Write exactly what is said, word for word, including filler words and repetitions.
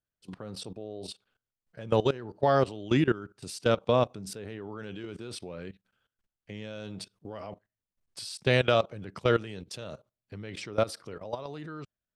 principles, and the, it requires a leader to step up and say, hey, we're going to do it this way, and we're, to stand up and declare the intent and make sure that's clear. A lot of leaders